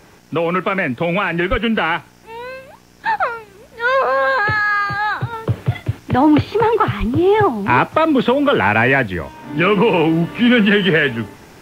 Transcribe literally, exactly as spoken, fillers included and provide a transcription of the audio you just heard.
너 오늘 밤엔 동화 안 읽어준다. 너무 심한 거 아니에요? 아빠 무서운 걸 알아야죠. 여보, 웃기는 얘기 해줄게.